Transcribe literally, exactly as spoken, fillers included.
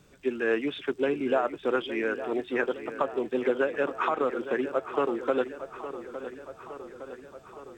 يوسف بلايلي لاعب الترجي التونسي هدف التقدم في الجزائر، حرر الفريق اكثر وخلق